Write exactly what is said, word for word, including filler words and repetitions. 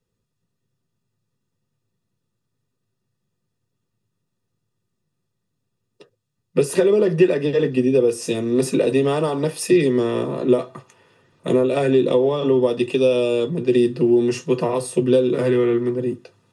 بس خلي بالك دي الأجيال الجديدة بس، يعني الناس القديمة أنا عن نفسي ما لا. أنا الأهلي الأول وبعد كده مدريد، ومش بتعصب لا للأهلي ولا المدريد.